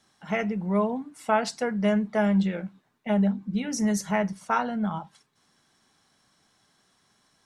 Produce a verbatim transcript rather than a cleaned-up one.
had grown faster than Tangier, and business had fallen off.